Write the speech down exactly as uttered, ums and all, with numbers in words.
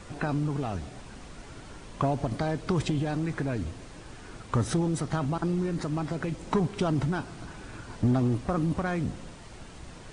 cam nô lời có bàn tay tôi chỉ giang đi cái đây có xuốngสถาบันเมียนสมันตะcái cục chân thế nào nằng prang prang